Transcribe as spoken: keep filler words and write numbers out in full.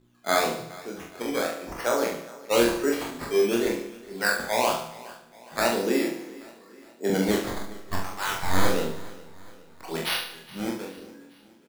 Um, because Pumbaa is telling those Christians who are living in that time how to live in the midst of which